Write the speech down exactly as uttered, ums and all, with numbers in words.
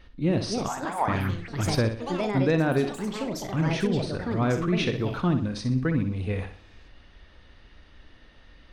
Yes, yes I, I, I, I said, and then, and then added, I'm sure, sir, I'm I, sure, appreciate sir I appreciate your kindness in bringing me here.